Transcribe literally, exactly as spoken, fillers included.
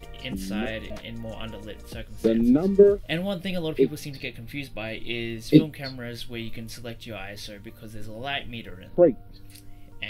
inside in, in more underlit circumstances. The number and one thing a lot of people seem to get confused by is film cameras where you can select your I S O because there's a light meter in it.